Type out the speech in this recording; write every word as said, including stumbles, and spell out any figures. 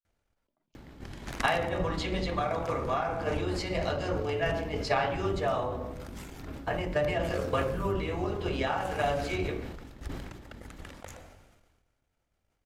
આ એમને મુલજીમે જે મારા ઉપર વાર કર્યો છે ને, અગર હું એનાથી ચાલ્યો જાઉં અને તને અગર બદલો લેવો હોય તો યાદ રાખજે